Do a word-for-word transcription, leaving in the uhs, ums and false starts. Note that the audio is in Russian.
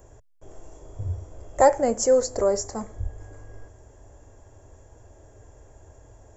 как найти устройство